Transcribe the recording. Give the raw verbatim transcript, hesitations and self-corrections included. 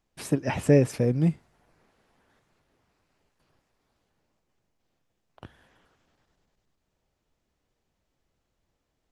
نفس الاحساس، فاهمني؟